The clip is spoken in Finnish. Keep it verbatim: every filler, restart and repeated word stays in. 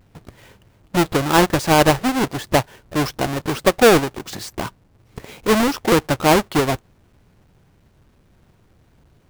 Nyt on aika saada hyvitystä kustannetusta koulutuksesta. En usko, että kaikki ovat